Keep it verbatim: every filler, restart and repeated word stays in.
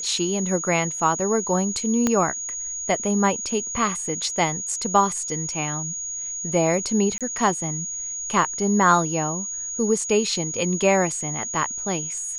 she and her grandfather were going to New York, that they might take passage thence to Boston town, there to meet her cousin, Captain Malyoe, who was stationed in garrison at that place.